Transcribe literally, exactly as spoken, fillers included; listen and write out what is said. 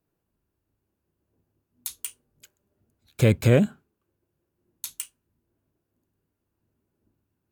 Keke